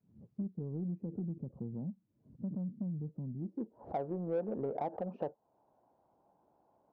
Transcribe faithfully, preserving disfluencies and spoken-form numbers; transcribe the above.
huit rue du Château des Quatre Vents, cinquante-cinq deux cent dix à Vigneulles-les-Hattonchâteaux.